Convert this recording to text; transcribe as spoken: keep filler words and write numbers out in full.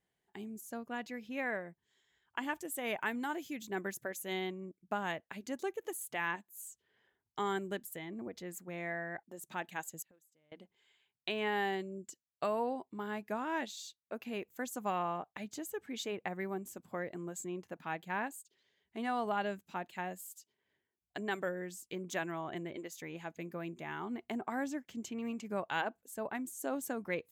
I'm so glad you're here. I have to say, I'm not a huge numbers person, but I did look at the stats on Libsyn, which is where this podcast is hosted. And oh my gosh. Okay, first of all, I just appreciate everyone's support in listening to the podcast. I know a lot of podcast numbers in general in the industry have been going down, and ours are continuing to go up. So I'm so, so grateful